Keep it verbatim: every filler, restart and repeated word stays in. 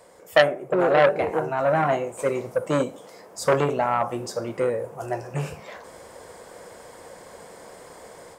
Fine. இப்போ நல்லா இருக்கேன். அதனால தான் சரி இதை பற்றி சொல்லிடலாம் அப்படின்னு சொல்லிட்டு வந்தேன் நான்.